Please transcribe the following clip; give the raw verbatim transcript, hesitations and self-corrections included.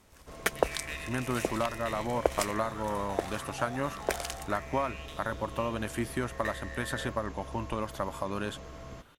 de su larga labor a lo largo de estos años, la cual ha reportado beneficios para las empresas y para el conjunto de los trabajadores